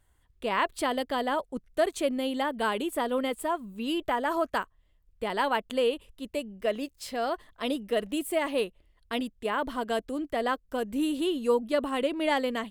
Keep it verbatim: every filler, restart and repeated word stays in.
Cab चालकाला उत्तर चेन्नईला गाडी चालवण्याचा वीट आला होता. त्याला वाटले की ते गलिच्छ आणि गर्दीचे आहे आणि त्या भागातून त्याला कधीही योग्य भाडे मिळाले नाही.